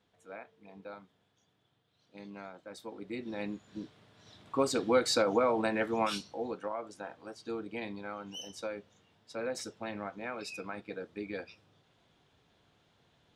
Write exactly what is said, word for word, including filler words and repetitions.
to that, and um, and uh, that's what we did. And then because it works so well, then everyone, all the drivers, that let's do it again, you know. And and so so that's the plan right now, is to make it a bigger